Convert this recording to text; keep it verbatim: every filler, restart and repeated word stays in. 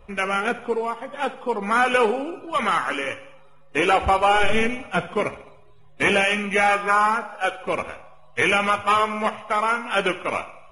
عندما أذكر واحد أذكر ما له وما عليه، إلى فضائل أذكرها، إلى إنجازات أذكرها، إلى مقام محترم أذكره.